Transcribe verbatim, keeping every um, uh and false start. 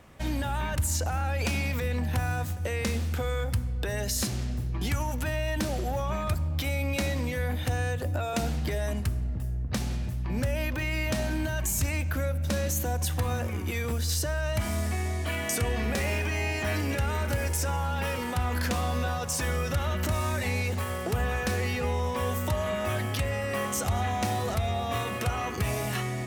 Nuts, I even have a purpose. You've been walking in your head again. Maybe in that secret place, that's what you said. So maybe another time I'll come out to the party where you'll forget all about me.